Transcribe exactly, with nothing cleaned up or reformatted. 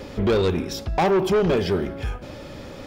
abilities. Auto tool measuring.